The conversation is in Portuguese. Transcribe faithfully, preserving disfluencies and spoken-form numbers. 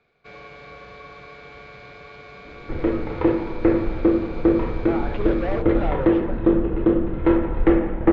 Ah, que legal, cara.